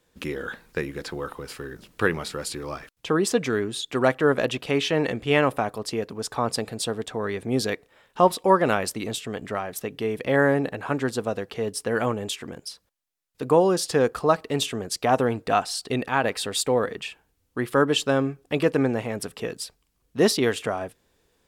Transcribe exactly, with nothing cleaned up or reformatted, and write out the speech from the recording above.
gear that you get to work with for pretty much the rest of your life. Teresa Drews, Director of Education and Piano Faculty at the Wisconsin Conservatory of Music, helps organize the instrument drives that gave Aaron and hundreds of other kids their own instruments. The goal is to collect instruments gathering dust in attics or storage, refurbish them, and get them in the hands of kids. This year's drive